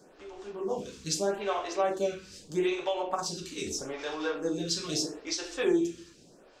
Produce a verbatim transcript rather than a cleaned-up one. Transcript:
People, people love it. It's like, you know, it's like uh, giving a ball of pass to the kids. I mean, they will, they will say, no, it's a, it's a food